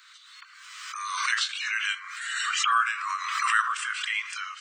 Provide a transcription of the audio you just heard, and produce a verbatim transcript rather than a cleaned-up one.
executed him, started on November fifteenth of